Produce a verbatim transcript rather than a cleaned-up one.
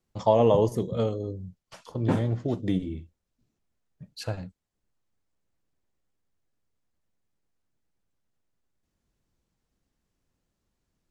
เขาแล้วเรารู้สึกเออคนนี้แม่งพูดดีใช่